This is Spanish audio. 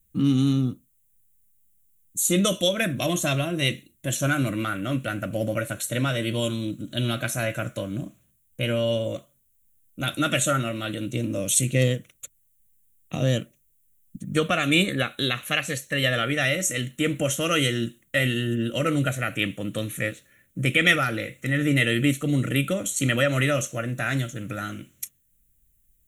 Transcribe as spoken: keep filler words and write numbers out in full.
Mm, siendo pobre, vamos a hablar de persona normal, ¿no? En plan, tampoco pobreza extrema de vivo en, en una casa de cartón, ¿no? Pero una, una persona normal, yo entiendo. Sí que, a ver, yo para mí la, la frase estrella de la vida es el tiempo es oro y el, el oro nunca será tiempo. Entonces, ¿de qué me vale tener dinero y vivir como un rico si me voy a morir a los cuarenta años? En plan...